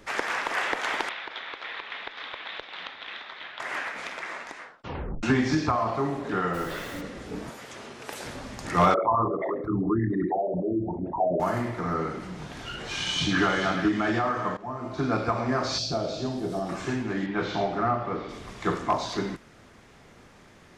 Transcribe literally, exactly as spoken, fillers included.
J'ai dit tantôt que j'aurais peur de ne pas trouver les bons mots pour vous convaincre. Si j'avais des meilleurs comme moi, tu sais, la dernière citation que dans le film, là, ils ne sont grands que parce que